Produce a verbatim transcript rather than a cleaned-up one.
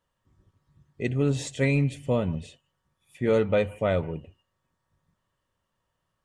It was a strange furnace, fueled by firewood.